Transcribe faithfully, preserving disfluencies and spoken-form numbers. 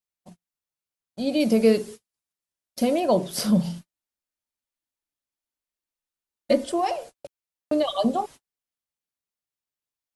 일이 되게 재미가 없어. 애초에 그냥 안정,